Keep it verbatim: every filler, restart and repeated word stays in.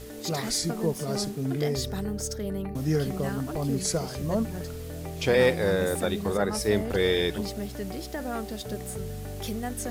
classico, classico inglese. Vuol dire, ricordo un po' Neil Simon. C'è eh, da ricordare sempre